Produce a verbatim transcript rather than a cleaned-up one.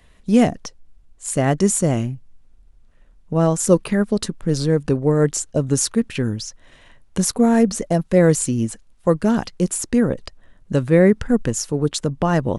Yet, sad to say, while so careful to preserve the words of the Scriptures, the scribes and Pharisees forgot its spirit, the very purpose for which the Bible